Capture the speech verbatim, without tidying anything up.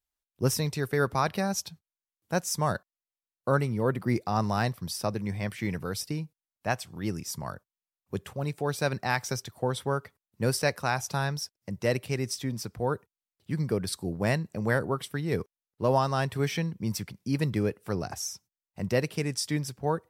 Listening to your favorite podcast? That's smart. Earning your degree online from Southern New Hampshire University? That's really smart. With twenty-four seven access to coursework, no set class times, and dedicated student support, you can go to school when and where it works for you. Low online tuition means you can even do it for less. And dedicated student support